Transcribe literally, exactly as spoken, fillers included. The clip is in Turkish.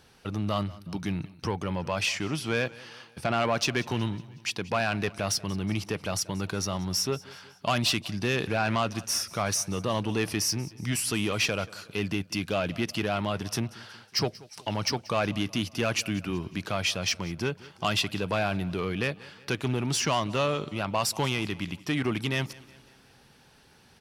Ardından bugün programa başlıyoruz ve Fenerbahçe Beko'nun işte Bayern deplasmanında, Münih deplasmanında kazanması, aynı şekilde Real Madrid karşısında da Anadolu Efes'in yüz sayıyı aşarak elde ettiği galibiyet ki Real Madrid'in çok ama çok galibiyete ihtiyaç duyduğu bir karşılaşmaydı. Aynı şekilde Bayern'in de öyle. Takımlarımız şu anda yani Baskonya ile birlikte Eurolig'in en